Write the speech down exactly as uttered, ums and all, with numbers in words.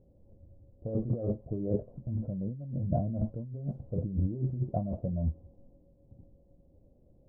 Folgendes Projekt Unternehmen in einer Stunde verdient wirklich Anerkennung.